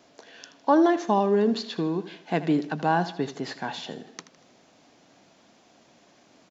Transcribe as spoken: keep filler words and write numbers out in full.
Online forums, too, have been abuzz with discussion.